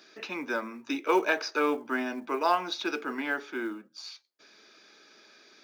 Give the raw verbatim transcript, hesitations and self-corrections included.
Kingdom, the O X O brand belongs to the Premier Foods.